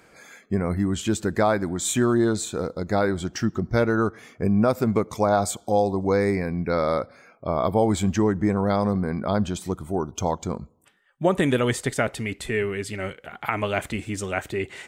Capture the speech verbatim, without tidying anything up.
You know, he was just a guy that was serious, a, a guy that was a true competitor, and nothing but class all the way. And uh, uh, I've always enjoyed being around him, and I'm just looking forward to talk to him. One thing that always sticks out to me, too, is, you know, I'm a lefty, he's a lefty.